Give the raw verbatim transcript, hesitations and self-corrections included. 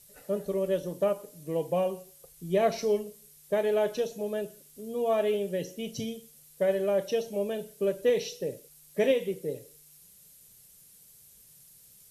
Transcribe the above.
într-un rezultat global Iașiul, care la acest moment nu are investiții, care la acest moment plătește credite